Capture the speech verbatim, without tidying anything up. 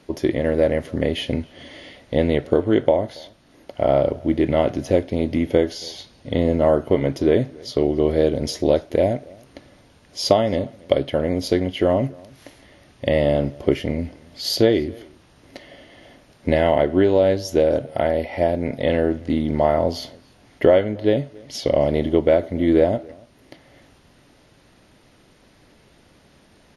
to enter that information in the appropriate box. Uh, we did not detect any defects in our equipment today, so we'll go ahead and select that, sign it by turning the signature on and pushing save. Now I realized that I hadn't entered the miles driving today, so I need to go back and do that.